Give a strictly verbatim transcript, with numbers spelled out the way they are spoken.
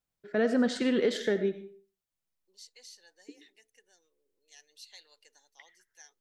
فلازم اشيل القشرة دي. مش قشرة، ده هي حاجات كده يعني مش حلوة كده، هتقعدي